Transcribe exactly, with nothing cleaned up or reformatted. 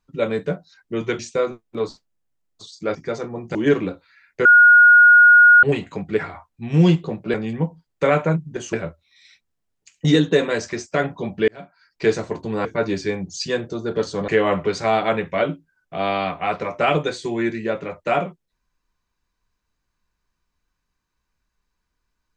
planeta, los deportistas, los, las chicas al montar, subirla, pero muy compleja, muy compleja, tratan de subirla. Y el tema es que es tan compleja que desafortunadamente fallecen cientos de personas que van pues a, a Nepal a, a tratar de subir y a tratar